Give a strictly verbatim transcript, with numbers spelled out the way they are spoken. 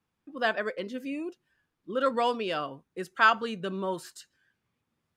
people that I've ever interviewed, Little Romeo is probably the most